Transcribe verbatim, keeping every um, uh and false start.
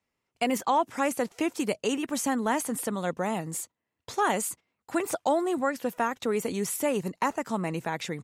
And is all priced at fifty to eighty percent less than similar brands. Plus, Quince only works with factories that use safe and ethical manufacturing